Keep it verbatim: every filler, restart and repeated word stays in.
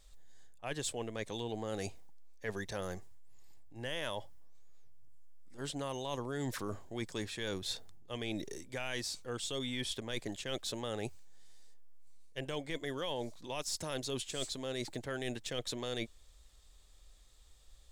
I just wanted to make a little money every time. Now, there's not a lot of room for weekly shows. I mean, guys are so used to making chunks of money. And don't get me wrong, lots of times those chunks of money can turn into chunks of money